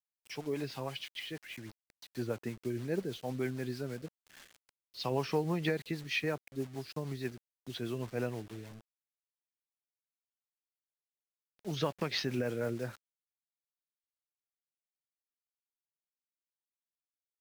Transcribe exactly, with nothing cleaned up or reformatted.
çok öyle savaş çıkacak bir şey çıktı zaten ilk bölümleri de. Son bölümleri izlemedim. Savaş olmayınca herkes bir şey yaptı. Boşuna mı izledik bu sezonu falan oldu yani. Uzatmak istediler herhalde.